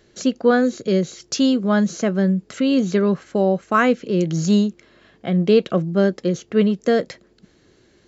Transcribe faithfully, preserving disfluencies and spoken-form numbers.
sequence is T one seven three zero four five eight Z and date of birth is twenty third